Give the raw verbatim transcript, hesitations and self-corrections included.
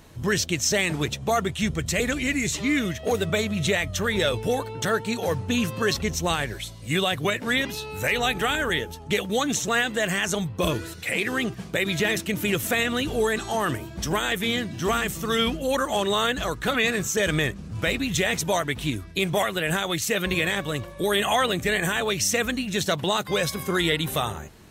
brisket sandwich, barbecue potato, it is huge, or the Baby Jack Trio, pork, turkey, or beef brisket sliders. You like wet ribs? They like dry ribs. Get one slab that has them both. Catering? Baby Jack's can feed a family or an army. Drive in, drive through, order online, or come in and set a minute. Baby Jack's Barbecue in Bartlett at Highway seventy in Abilene, or in Arlington at Highway seventy just a block west of three eighty-five.